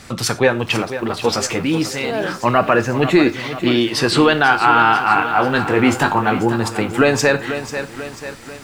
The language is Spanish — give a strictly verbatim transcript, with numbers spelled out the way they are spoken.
Entonces se cuidan mucho las, las cosas que dicen o no aparecen mucho y, y se suben a, a, a una entrevista con algún este influencer